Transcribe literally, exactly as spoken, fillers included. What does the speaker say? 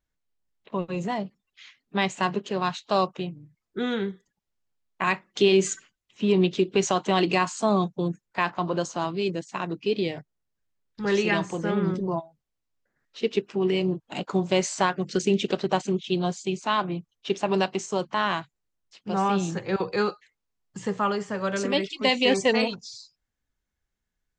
Pois é. Mas sabe o que eu acho top? Hum. Aqueles filmes que o pessoal tem uma ligação com o cara com a amor da sua vida, sabe? Eu queria. Uma Seria um poder ligação. muito bom. Tipo, tipo, ler, é, conversar com a pessoa, sentir o que a pessoa tá sentindo, assim, sabe? Tipo, sabe onde a pessoa tá? Tipo Nossa, assim. eu, eu, você falou isso agora, eu Se bem lembrei que tipo de devia ser muito. sense eight.